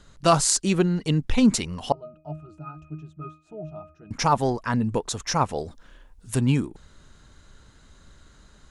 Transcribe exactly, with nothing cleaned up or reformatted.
Thus, even in painting, Holland offers that which is most sought after in travel and in books of travel, the new.